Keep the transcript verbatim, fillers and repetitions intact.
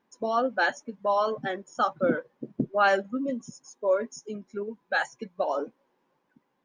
baseball, basketball, and soccer, while women's sports include basketball.